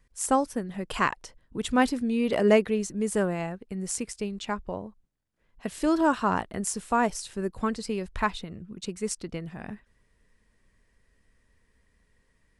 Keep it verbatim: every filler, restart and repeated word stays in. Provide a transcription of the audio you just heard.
Sultan, her cat, which might have mewed Allegri's Miserere in the Sixtine Chapel, had filled her heart and sufficed for the quantity of passion which existed in her.